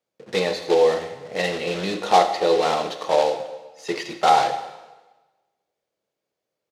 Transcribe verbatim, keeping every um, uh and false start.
dance floor and a new cocktail lounge called sixty-five.